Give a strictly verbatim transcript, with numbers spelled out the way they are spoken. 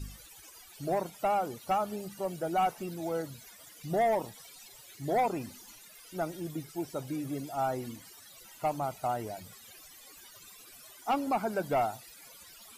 Mortal, coming from the Latin word mors, moris, nang ibig po sabihin ay kamatayan. Ang mahalaga,